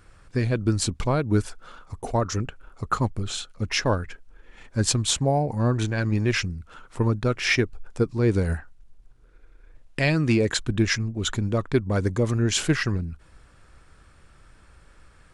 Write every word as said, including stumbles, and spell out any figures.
They had been supplied with a quadrant, a compass, a chart, and some small arms and ammunition from a Dutch ship that lay there. And the expedition was conducted by the governor's fishermen,